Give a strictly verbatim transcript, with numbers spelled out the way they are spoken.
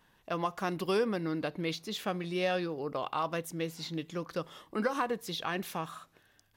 Ja, man kann träumen und das möchte sich familiär oder arbeitsmäßig nicht luckter. Und da hat es sich einfach